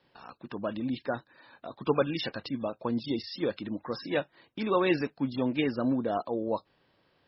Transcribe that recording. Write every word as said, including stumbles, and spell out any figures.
uh, kutobadilika uh, kutobadilisha katiba kwa njia isiyo ya kidemokrasia ili waweze kujiongeza muda wa